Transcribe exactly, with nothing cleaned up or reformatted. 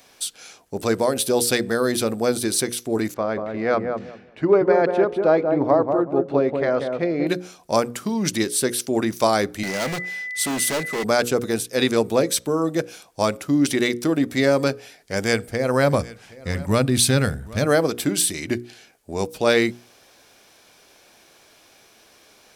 We'll play Barnsdall Saint Mary's on Wednesday at six forty-five p m Two-way matchups, Dyke New Hartford will play Cascade on Tuesday at six forty-five p m Sioux Central matchup against Eddyville Blacksburg on Tuesday at eight thirty p m And then Panorama and Grundy Center. Panorama, the two seed, will play